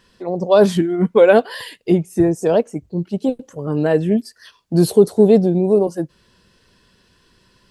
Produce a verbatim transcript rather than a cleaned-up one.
l'endroit, je voilà et que c'est c'est vrai que c'est compliqué pour un adulte de se retrouver de nouveau dans cette